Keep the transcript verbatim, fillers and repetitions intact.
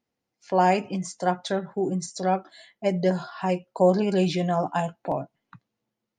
flight instructor who instructs at the Hickory Regional Airport.